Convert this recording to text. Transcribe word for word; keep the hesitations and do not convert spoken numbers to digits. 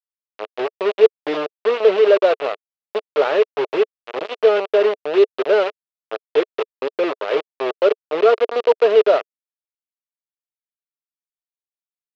मुझे बिल्कुल नहीं लगा था कि क्लाइंट मुझे पूरी जानकारी दिए बिना मुझसे टेक्निकल व्हाइट पेपर पूरा करने को कहेगा।